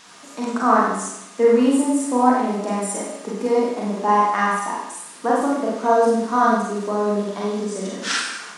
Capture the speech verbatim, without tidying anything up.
And cons, the reasons for and against it, the good and the bad aspects. Let's look at the pros and cons before we make any decisions.